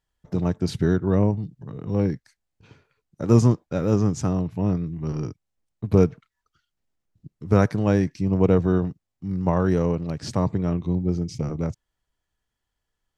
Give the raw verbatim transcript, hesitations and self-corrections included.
than like the spirit realm. Like that doesn't that doesn't sound fun, but but but I can like, you know, whatever Mario and like stomping on Goombas and stuff. That's